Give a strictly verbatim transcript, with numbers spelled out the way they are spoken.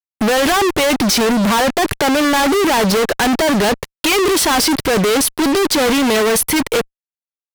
वेलरामपेट झील भारतक तमिलनाडु राज्यक अंतर्गत केंद्र शासित प्रदेश पुडुचेरी में अवस्थित एक